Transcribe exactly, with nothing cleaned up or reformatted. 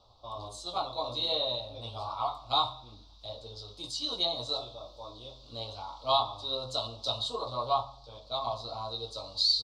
呃，吃饭逛街那个啥了，是吧？嗯。哎，这个是第七十天也是。是的，逛街。那个啥，是吧？就是整整数的时候，是吧？对。刚好是啊，这个整十